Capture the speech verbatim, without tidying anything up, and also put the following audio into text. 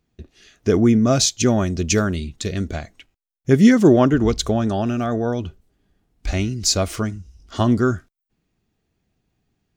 that we must join the journey to impact. Have you ever wondered what's going on in our world? Pain, suffering, hunger.